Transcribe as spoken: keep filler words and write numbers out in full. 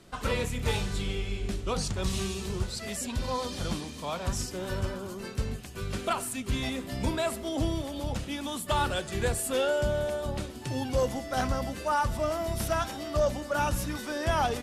Presidente, dois caminhos que se encontram no coração, pra seguir no mesmo rumo e nos dar a direção. O novo Pernambuco avança, um novo Brasil vem aí.